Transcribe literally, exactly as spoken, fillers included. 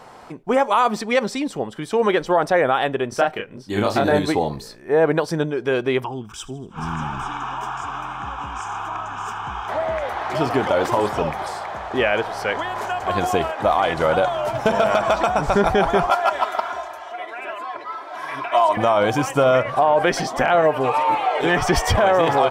We have obviously we haven't seen Swarms because we saw them against Ryan Taylor and that ended in seconds. You've not seen the new we, Swarms. Yeah, we've not seen the the, the evolved Swarms. This was good though. It's wholesome. Yeah, this was sick. I can see that I enjoyed it. Yeah. Oh no! Is this the? Oh, this is terrible. This is terrible.